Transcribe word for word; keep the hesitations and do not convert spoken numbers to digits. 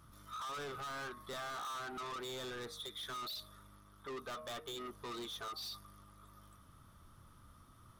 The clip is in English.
However, there are no real restrictions to the batting positions.